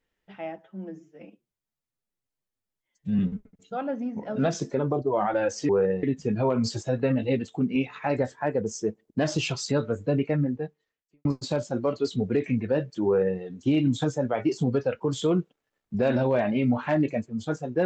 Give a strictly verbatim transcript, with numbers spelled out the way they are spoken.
حياتهم ازاي. امم موضوع لذيذ قوي. نفس الكلام برضو على سيرة اللي هو المسلسلات دايما اللي هي بتكون ايه حاجه في حاجه، بس نفس الشخصيات بس ده بيكمل ده. في مسلسل برضو اسمه بريكنج باد، وجي المسلسل اللي بعديه اسمه بيتر كول سول. ده اللي هو يعني ايه محامي كان في المسلسل ده